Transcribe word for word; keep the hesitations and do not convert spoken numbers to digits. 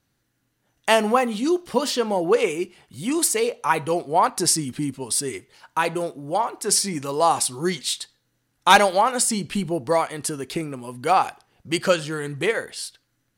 And when you push him away, you say, I don't want to see people saved. I don't want to see the lost reached. I don't want to see people brought into the kingdom of God, because you're embarrassed.